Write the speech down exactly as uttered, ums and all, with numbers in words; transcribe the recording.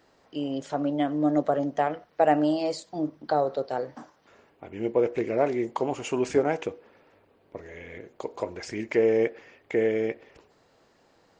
y familia monoparental, para mí es un caos total. ¿A mí me puede explicar alguien cómo se soluciona esto? Porque con decir que, que